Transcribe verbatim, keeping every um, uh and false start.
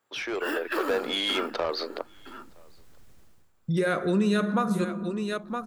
Çalışıyorum belki ben iyiyim tarzında. Ya onu yapmak zor, onu yapmak